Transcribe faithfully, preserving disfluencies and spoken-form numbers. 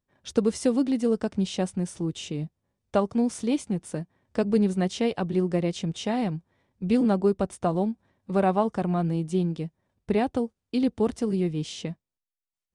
чтобы все выглядело как несчастный случай. Толкнул с лестницы, как бы невзначай облил горячим чаем, бил ногой под столом, воровал карманные деньги, прятал или портил ее вещи.